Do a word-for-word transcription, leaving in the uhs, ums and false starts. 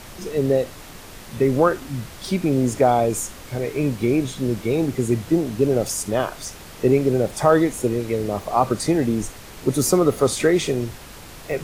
in that they weren't keeping these guys kind of engaged in the game because they didn't get enough snaps. They didn't get enough targets. They didn't get enough opportunities, which was some of the frustration